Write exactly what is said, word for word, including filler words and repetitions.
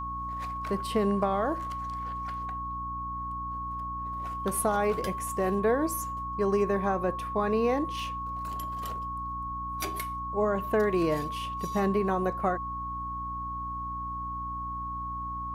the chin bar, the side extenders. You'll either have a twenty inch or a thirty inch, depending on the cart.